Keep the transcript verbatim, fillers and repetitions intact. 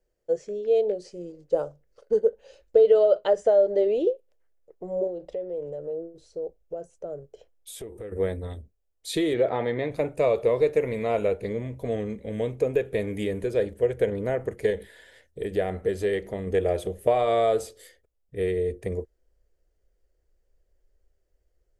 siguen o si ya. Pero hasta donde vi, muy tremenda, me gustó bastante. Súper buena. Sí, la- a mí me ha encantado, tengo que terminarla, tengo un- como un, un montón de pendientes ahí por terminar porque eh, ya empecé con The Last of Us, eh, tengo